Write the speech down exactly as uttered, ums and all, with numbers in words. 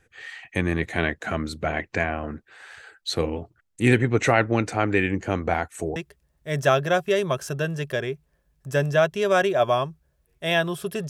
and then it kind of comes back down. So either people tried one time, they didn't come back for. ऐं जाग्राफियाई मक़सदनि जे करे जनजातीअ वारी अवाम ऐं अनुसूचित